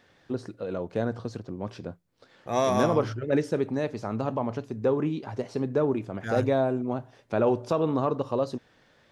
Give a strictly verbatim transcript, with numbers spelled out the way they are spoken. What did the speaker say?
خلص لو كانت خسرت الماتش ده. اه انما اه برشلونه لسه بتنافس، عندها اربع ماتشات في الدوري، هتحسم الدوري، يعني فمحتاجه المه... فلو اتصاب النهارده خلاص